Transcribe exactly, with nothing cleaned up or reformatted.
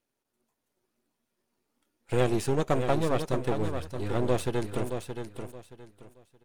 Realizó una campaña bastante buena, llegando a ser el trofeo.